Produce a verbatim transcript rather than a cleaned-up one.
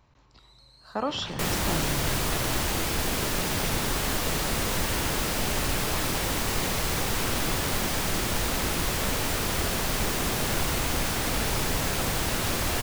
Хорошее настроение.